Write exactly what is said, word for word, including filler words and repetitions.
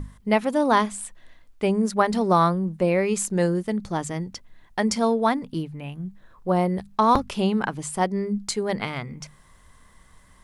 Nevertheless, things went along very smooth and pleasant until one evening when all came of a sudden to an end.